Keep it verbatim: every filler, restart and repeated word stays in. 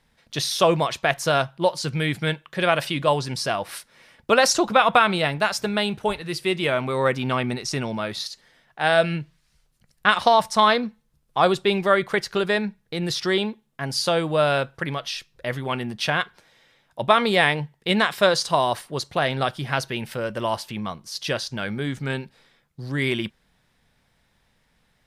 Just so much better. Lots of movement. Could have had a few goals himself. But let's talk about Aubameyang. That's the main point of this video, and we're already nine minutes in almost. Um, at halftime, I was being very critical of him in the stream, and so were pretty much everyone in the chat. Aubameyang, in that first half, was playing like he has been for the last few months. Just no movement. Really